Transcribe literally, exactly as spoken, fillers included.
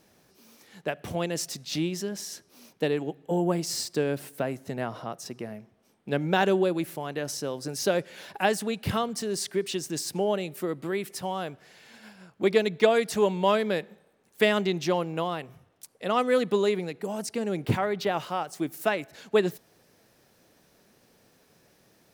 that point us to Jesus, that it will always stir faith in our hearts again, no matter where we find ourselves. And so as we come to the scriptures this morning for a brief time, we're going to go to a moment found in John nine. And I'm really believing that God's going to encourage our hearts with faith, where the